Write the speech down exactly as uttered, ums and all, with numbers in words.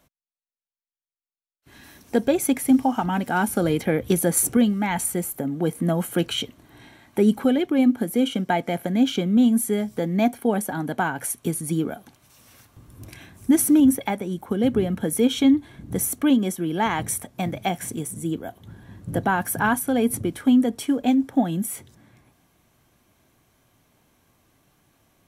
The basic simple harmonic oscillator is a spring mass system with no friction. The equilibrium position by definition means the net force on the box is zero. This means at the equilibrium position, the spring is relaxed and the x is zero. The box oscillates between the two endpoints